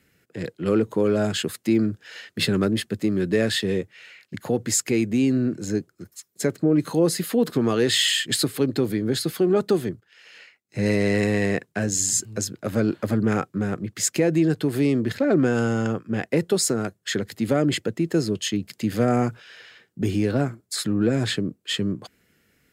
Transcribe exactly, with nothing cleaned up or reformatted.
לא לכל השופטים, מי שלמד משפטים יודע שלקרוא פסקי דין זה קצת כמו לקרוא ספרות, כלומר יש, יש סופרים טובים ויש סופרים לא טובים. אז, אז, אבל, אבל מה, מה, מפסקי הדין הטובים, בכלל מה, מהאתוס של הכתיבה המשפטית הזאת, שהיא כתיבה בהירה, צלולה, ש, ש